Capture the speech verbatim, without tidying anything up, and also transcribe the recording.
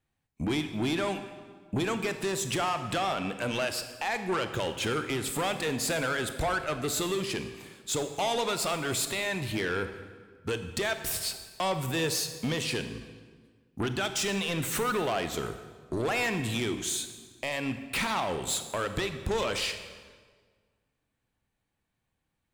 We, we don't, we don't get this job done unless agriculture is front and center as part of the solution. So all of us understand here the depths of this mission. Reduction in fertilizer, land use, and cows are a big push.